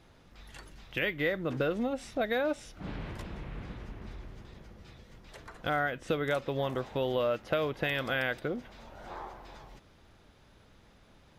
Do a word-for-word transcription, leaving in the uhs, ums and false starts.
Jake gave him the business, I guess? Alright, so we got the wonderful uh, toe tam active.